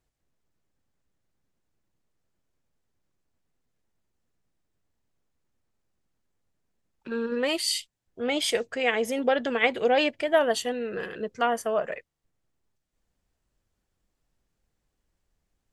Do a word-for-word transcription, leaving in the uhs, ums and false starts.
ماشي ماشي اوكي، عايزين برضو ميعاد قريب كده علشان نطلع سوا قريب.